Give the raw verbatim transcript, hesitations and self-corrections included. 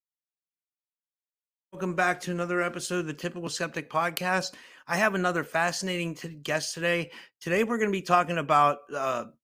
Welcome back to another episode of the Typical Skeptic Podcast. I have another fascinating t- guest today. Today we're going to be talking about uh,